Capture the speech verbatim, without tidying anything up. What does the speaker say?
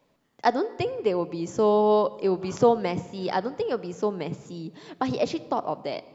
I don't think they will be so it will be so messy I don't think it will be so messy but he actually thought of that